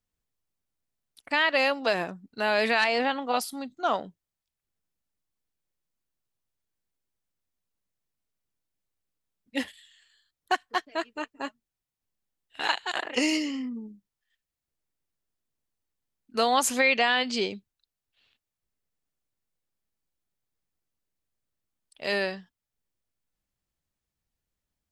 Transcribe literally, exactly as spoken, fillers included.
Caramba! Não, eu já, eu já não gosto muito, não. Nossa, verdade. É.